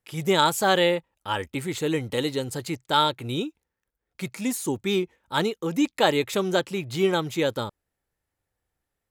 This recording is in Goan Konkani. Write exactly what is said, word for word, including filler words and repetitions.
कितें आसा रे आर्टिफिशियल इंटेलिजन्साची तांक न्ही? कितली सोंपी आनी अदीक कार्यक्षम जातली जीण आमची आतां.